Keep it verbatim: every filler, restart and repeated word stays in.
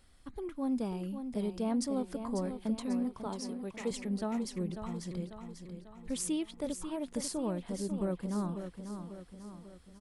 Happened one day that a damsel of the court, entering the closet where Tristram's arms were deposited, perceived that a part of the sword had been broken off.